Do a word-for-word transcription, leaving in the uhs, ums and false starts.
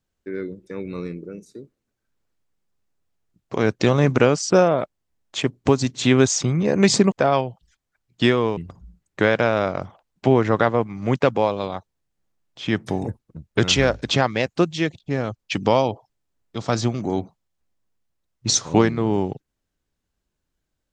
Tem alguma lembrança aí? Pô, eu tenho lembrança, tipo, positiva, assim, é no ensino tal, que eu, Hum. que eu era, pô, eu jogava muita bola lá. Tipo, eu tinha, Aham. eu tinha a meta, todo dia que tinha futebol, eu fazia um gol. Isso foi Ó, no,